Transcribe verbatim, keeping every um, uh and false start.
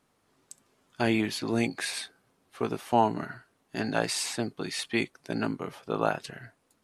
I use links for the former, and I simply speak the number for the latter.